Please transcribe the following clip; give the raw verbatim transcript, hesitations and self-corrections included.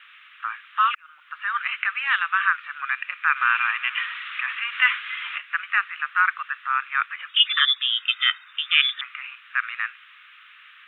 paljon, mutta se on ehkä vielä vähän semmoinen epämääräinen käsite, että mitä sillä tarkoitetaan ja, ja sen kehittäminen.